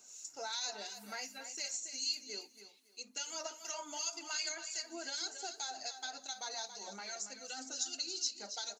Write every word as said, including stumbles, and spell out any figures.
clara, mais acessível. Então, ela promove maior segurança para, para o trabalhador, maior segurança jurídica para